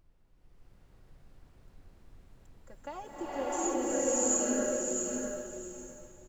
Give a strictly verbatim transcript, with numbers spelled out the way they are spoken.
Какая ты красивая.